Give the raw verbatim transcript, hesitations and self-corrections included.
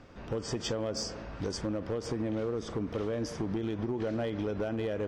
Podsjećam vas da smo na posljednjem evropskom prvenstvu bili druga najgledanija